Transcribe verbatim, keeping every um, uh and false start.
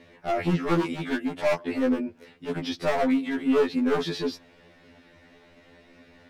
Uh, he's really eager. You talk to him, and you can just tell how eager he is. He knows this is